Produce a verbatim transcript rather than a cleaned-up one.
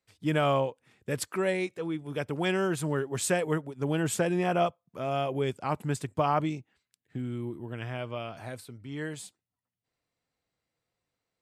you know, that's great that we we got the winners and we're we're set. We're the winners setting that up uh, with Optimistic Bobby, who we're gonna have uh, have some beers.